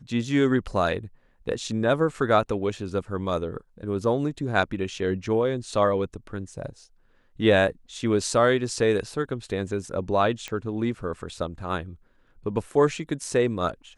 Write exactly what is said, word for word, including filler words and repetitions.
Jijiu replied that she never forgot the wishes of her mother and was only too happy to share joy and sorrow with the princess. Yet, she was sorry to say that circumstances obliged her to leave her for some time. But before she could say much,